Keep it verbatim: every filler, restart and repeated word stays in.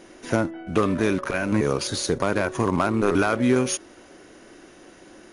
donde el cráneo se separa formando labios.